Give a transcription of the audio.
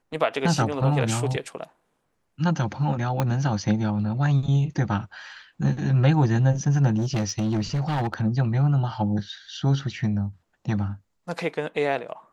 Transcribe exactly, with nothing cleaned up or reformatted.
你把这个那找稀用的东西给它疏朋友聊，解出来。那找朋友聊，我能找谁聊呢？万一对吧？呃，没有人能真正的理解谁，有些话我可能就没有那么好说出去呢，对吧？那可以跟 A I 聊。